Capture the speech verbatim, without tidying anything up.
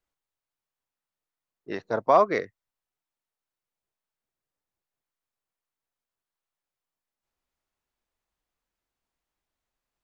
ये कर पाओगे?